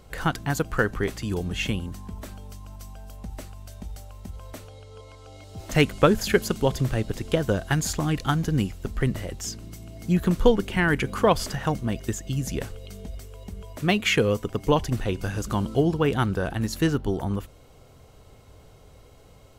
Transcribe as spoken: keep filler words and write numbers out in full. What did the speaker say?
cut as appropriate to your machine. Take both strips of blotting paper together and slide underneath the print heads. You can pull the carriage across to help make this easier. Make sure that the blotting paper has gone all the way under and is visible on the